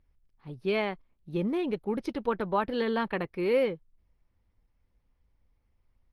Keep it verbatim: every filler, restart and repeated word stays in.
ஐயா, என்ன இங்க குடிச்சிட்டு போட்ட பாட்டில் எல்லாம் கிடக்கு?